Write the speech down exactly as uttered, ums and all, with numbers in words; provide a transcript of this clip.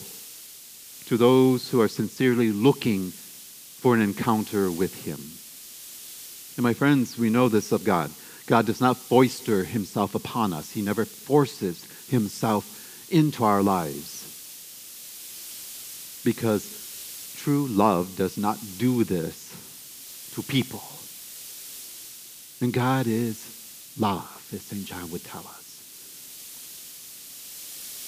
to those who are sincerely looking for an encounter with him. And my friends, we know this of God. God does not foister himself upon us. He never forces himself into our lives. Because true love does not do this to people. And God is love, as Saint John would tell us.